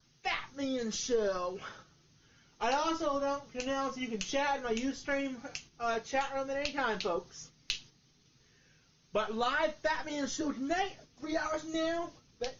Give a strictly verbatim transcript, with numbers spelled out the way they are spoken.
Fat Man Show. I also don't announce you can chat in my Ustream uh, chat room at any time, folks. But live Fat Man Show tonight, three hours now. But